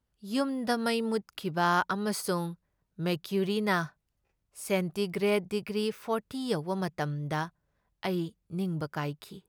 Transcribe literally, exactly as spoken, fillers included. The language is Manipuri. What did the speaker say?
ꯌꯨꯝꯗ ꯃꯩ ꯃꯨꯠꯈꯤꯕ ꯑꯃꯁꯨꯡ ꯃꯦꯔꯀ꯭ꯌꯨꯔꯤꯅ ꯁꯦꯟꯇꯤꯒ꯭ꯔꯦꯗ ꯗꯤꯒ꯭ꯔꯤ ꯐꯣꯔꯇꯤ ꯌꯧꯕ ꯃꯇꯝꯗ ꯑꯩ ꯅꯤꯡꯕ ꯀꯥꯏꯈꯤ ꯫